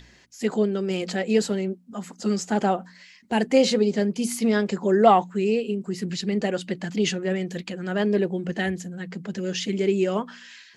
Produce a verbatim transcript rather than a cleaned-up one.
secondo me. Cioè io sono, in, sono stata partecipe di tantissimi anche colloqui in cui semplicemente ero spettatrice, ovviamente, perché non avendo le competenze non è che potevo scegliere io,